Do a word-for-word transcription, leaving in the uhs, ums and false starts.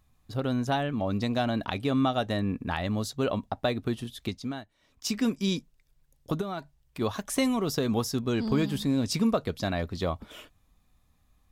서른 살 뭐 언젠가는 아기 엄마가 된 나의 모습을 아빠에게 보여줄 수 있겠지만 지금 이 고등학교 학생으로서의 모습을 음. 보여줄 수 있는 건 지금밖에 없잖아요. 그죠?